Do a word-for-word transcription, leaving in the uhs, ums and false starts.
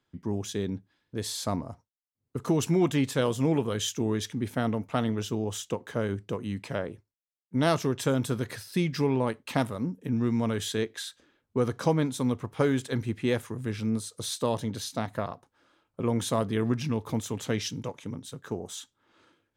brought in this summer. Of course, more details on all of those stories can be found on planning resource dot co dot uk. Now to return to the cathedral-like cavern in room one oh six, where the comments on the proposed M P P F revisions are starting to stack up, alongside the original consultation documents, of course.